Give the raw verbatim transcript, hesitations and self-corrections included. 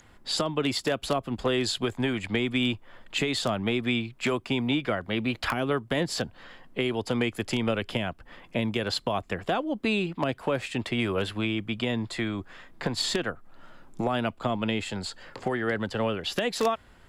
somebody steps up and plays with Nuge. Maybe Chason, maybe Joakim Nygard, maybe Tyler Benson able to make the team out of camp and get a spot there. That will be my question to you as we begin to consider lineup combinations for your Edmonton Oilers. Thanks a lot.